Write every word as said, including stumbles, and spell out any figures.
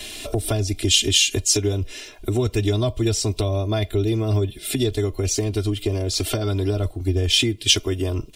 pofázik, és, és egyszerűen volt egy olyan nap, hogy azt mondta Michael Lehman, hogy figyeljetek, akkor ezt szerinted úgy kéne először felvenni, hogy lerakunk ide egy sírt, és akkor egy ilyen